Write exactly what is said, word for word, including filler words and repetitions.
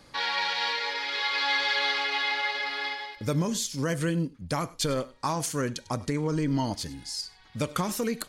The Most Reverend Doctor Alfred Adewale Martins, the Catholic